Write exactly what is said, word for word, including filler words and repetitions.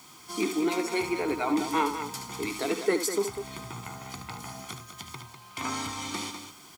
Y una vez elegida le damos a editar el texto.